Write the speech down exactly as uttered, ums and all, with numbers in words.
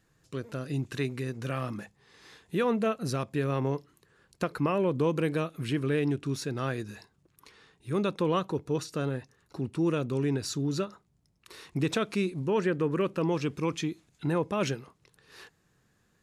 spleta intrige, drame. I onda zapjevamo tak malo dobrega v življenju tu se najde. I onda to lako postane kultura doline suza, gdje čak i Božja dobrota može proći neopaženo.